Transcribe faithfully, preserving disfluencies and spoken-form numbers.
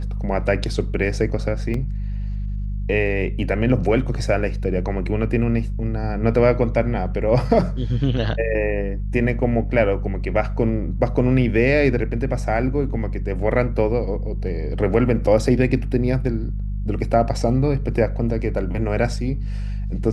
como ataques sorpresa y cosas así. Eh, y también los vuelcos que se dan en la historia, como que uno tiene una, his- una- no te voy a contar nada, pero eh, tiene como, claro, como que vas con, vas con una idea y de repente pasa algo y como que te borran todo o, o te revuelven toda esa idea que tú tenías del- de lo que estaba pasando, después te das cuenta que tal vez no era así. Entonces